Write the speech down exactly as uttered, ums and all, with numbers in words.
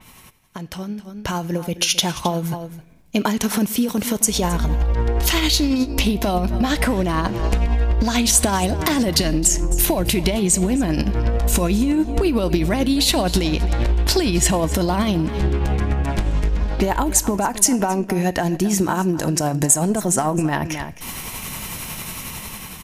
Anton Pawlowitsch Tschechow, im Alter von vierundvierzig Jahren. Fashion People Marcona. Lifestyle Elegance for today's women. For you, we will be ready shortly. Please hold the line. Der Augsburger Aktienbank gehört an diesem Abend unser besonderes Augenmerk.